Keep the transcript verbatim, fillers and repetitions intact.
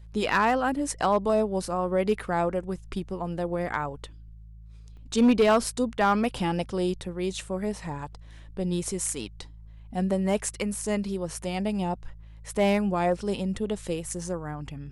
The aisle at his elbow was already crowded with people on their way out. Jimmie Dale stooped down mechanically to reach for his hat beneath his seat, and the next instant he was standing up, staring wildly into the faces around him.